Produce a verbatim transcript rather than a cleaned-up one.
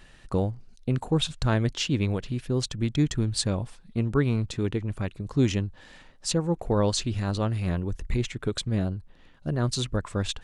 in course of time achieving what he feels to be due to himself in bringing to a dignified conclusion several quarrels he has on hand with the pastry cook's man, announces breakfast,